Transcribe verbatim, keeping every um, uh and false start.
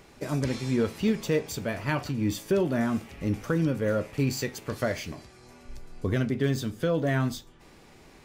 I'm going to give you a few tips about how to use fill down in Primavera P six Professional. We're going to be doing some fill downs